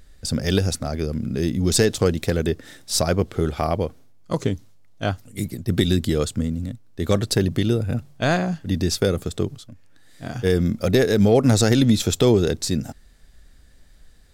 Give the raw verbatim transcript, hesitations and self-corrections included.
som alle har snakket om. I U S A tror jeg, de kalder det Cyber Pearl Harbor. Okay, ja. Det billede giver også mening, ikke? Det er godt at tale i billeder her, ja, ja. Fordi det er svært at forstå. Så. Ja. Øhm, og der, Morten har så heldigvis forstået, at sin